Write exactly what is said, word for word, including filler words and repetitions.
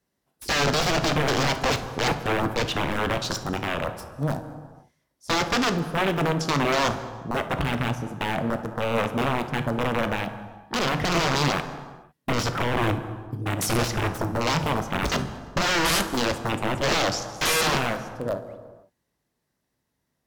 So those are the people that you have to work for, unfortunately, or that's just kind of how it works. Yeah. So I figured before we get into more what the podcast is about and what the goal is, maybe we'll talk a little bit about, I don't know, kind of where we are. It was a cold one in Madison, Wisconsin, Milwaukee, Wisconsin. Milwaukee, Wisconsin, that's where it is. To the